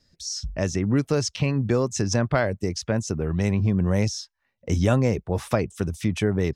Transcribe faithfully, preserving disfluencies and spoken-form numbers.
As a ruthless king builds his empire at the expense of the remaining human race, a young ape will fight for the future of apes.